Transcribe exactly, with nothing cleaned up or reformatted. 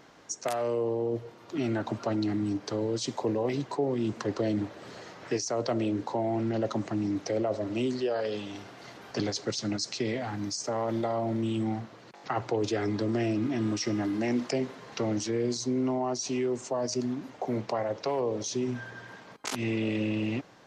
He estado en acompañamiento psicológico y pues bueno, he estado también con el acompañamiento de la familia y de las personas que han estado al lado mío apoyándome emocionalmente. Entonces no ha sido fácil como para todos, ¿sí? Eh,